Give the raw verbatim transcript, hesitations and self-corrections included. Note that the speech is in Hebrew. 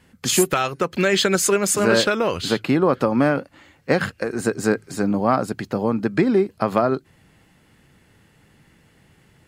סטארט-אפ ניישן עשרים עשרים ושלוש. זה כאילו, אתה אומר, איך, זה, זה, זה נורא, זה פתרון דבילי, אבל